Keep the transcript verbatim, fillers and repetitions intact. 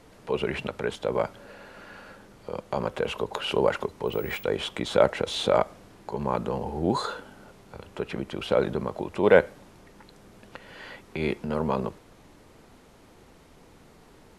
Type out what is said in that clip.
pozorišna predstava amatérskog slovačkog pozorišta iz Kisača sa komadom Huch. To će biti u sali Doma kulture. I normalno